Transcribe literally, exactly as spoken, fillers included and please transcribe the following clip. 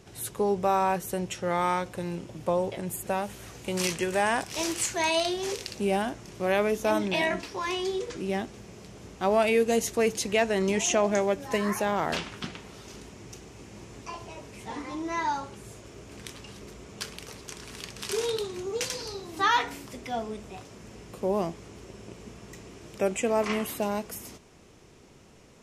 school bus and truck and boat and stuff. Can you do that? And train. Yeah, whatever is on there. Airplane. Yeah. I want you guys to play together and you show her what things are. Something else. Socks to go with it. Cool. Don't you love new socks?